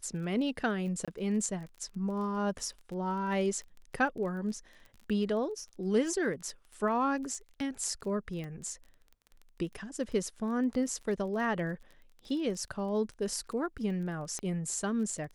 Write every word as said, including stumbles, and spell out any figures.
attracts many kinds of insects, moths, flies, cutworms, beetles, lizards, frogs, and scorpions. Because of his fondness for the latter, he is called the scorpion mouse in some sections.